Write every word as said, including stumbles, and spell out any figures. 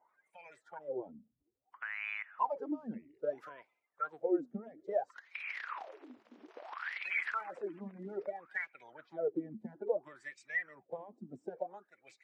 follows twenty-one. Arbiter Minor, thirty-three. thirty-four is correct, yes. These passes rule the European capital. Which European capital gives its name in part to the settlement that was